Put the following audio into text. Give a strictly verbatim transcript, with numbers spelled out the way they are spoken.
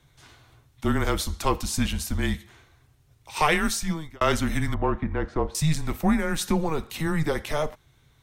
They're going to have some tough decisions to make. Higher ceiling guys are hitting the market next offseason. The 49ers still want to carry that cap